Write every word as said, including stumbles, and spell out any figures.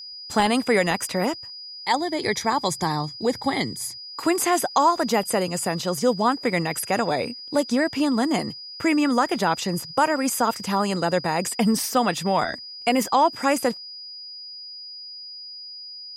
Planning for your next trip? Elevate your travel style with Quince. Quince has all the jet-setting essentials you'll want for your next getaway, like European linen, premium luggage options, buttery soft Italian leather bags, and so much more. And is all priced at